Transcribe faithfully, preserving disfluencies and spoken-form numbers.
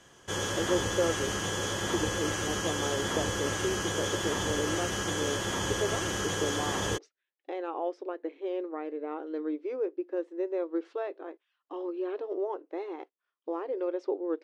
a good service to the patient. I tell my doctor, she picks up the patient really much for me because I like to show models. And I also like to handwrite it out and then review it because then they'll reflect like, oh yeah, I don't want that. Well, I didn't know that's what we were